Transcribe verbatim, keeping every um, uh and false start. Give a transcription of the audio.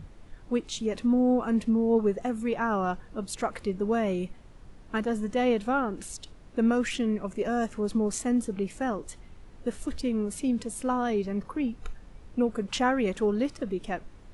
which yet more and more with every hour obstructed the way, and as the day advanced, the motion of the earth was more sensibly felt, the footing seemed to slide and creep, nor could chariot or litter be kept